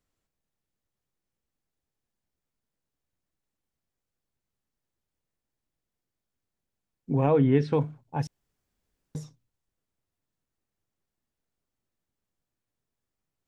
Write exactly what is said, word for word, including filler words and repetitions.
Wow, y eso, así es.